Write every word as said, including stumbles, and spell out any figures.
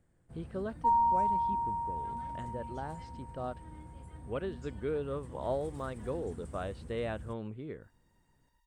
He collected quite a heap of gold, and at last he thought, "What is the good of all my gold if I stay at home here?"